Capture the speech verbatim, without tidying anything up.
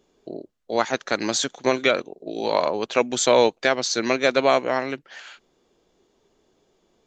وواحد كان ماسك ملجأ و- واتربوا سوا وبتاع، بس الملجأ ده بقى يا معلم